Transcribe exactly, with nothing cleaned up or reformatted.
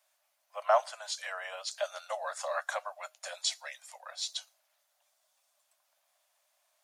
The mountainous areas and the north are covered with dense rainforest.